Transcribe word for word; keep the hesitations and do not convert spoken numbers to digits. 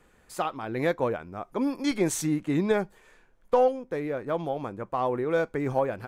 殺埋另一個人啦。咁呢件事件呢，當地啊有網民就爆料咧，被害人係